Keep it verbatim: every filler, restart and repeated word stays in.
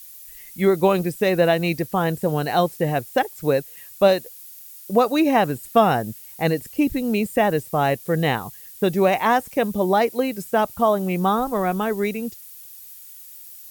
You were going to say that I need to find someone else to have sex with, but what we have is fun, and it's keeping me satisfied for now. So do I ask him politely to stop calling me mom, or am I reading